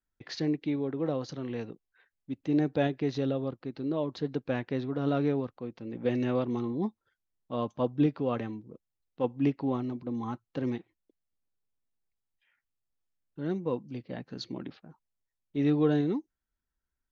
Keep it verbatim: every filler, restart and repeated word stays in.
Extend keyword కూడా అవసరం లేదు. విత్ ఇన్ ఏ ప్యాకేజ్ ఎలా వర్క్ అవుతుందో అవుట్ సైడ్ ద ప్యాకేజ్ కూడా అలాగే వర్క్ అవుతుంది. వెన్ ఎవర్ మనము పబ్లిక్ వాడాము, పబ్లిక్ వాడినప్పుడు మాత్రమే పబ్లిక్ యాక్సెస్ మోడిఫైయర్. ఇది కూడా నేను